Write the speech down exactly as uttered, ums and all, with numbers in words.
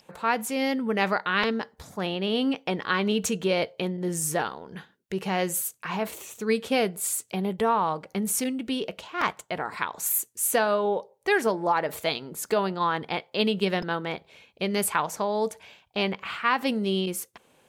AirPods in whenever I'm planning and I need to get in the zone because I have three kids and a dog and soon to be a cat at our house. So there's a lot of things going on at any given moment in this household, and having these